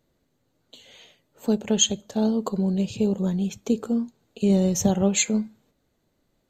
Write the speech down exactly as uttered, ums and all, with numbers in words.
Fue proyectado como un eje urbanístico y de desarrollo